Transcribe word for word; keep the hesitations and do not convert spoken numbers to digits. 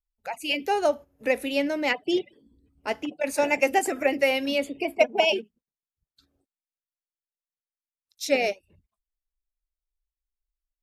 Así en todo, refiriéndome a ti, a ti persona que estás enfrente de mí, es que este güey, che,